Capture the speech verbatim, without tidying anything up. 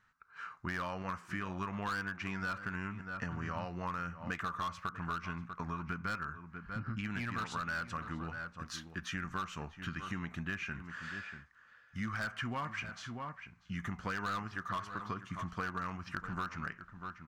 We all want to feel a little more energy in the afternoon, and we all want to make our cost per conversion a little bit better. Even if you don't run ads on Google, it's, it's universal to the human condition. You have two options. You can play around with your cost per click. You can play around with your conversion rate.